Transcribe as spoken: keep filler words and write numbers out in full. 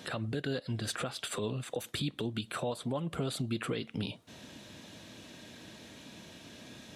become bitter and distrustful of people because one person betrayed me.